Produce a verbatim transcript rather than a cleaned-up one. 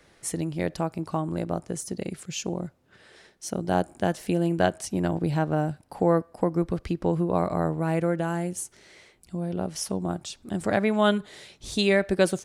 sitting here talking calmly about this today for sure. So that that feeling that, you know, we have a core core group of people who are our ride or dies, who I love so much. And for everyone here, because of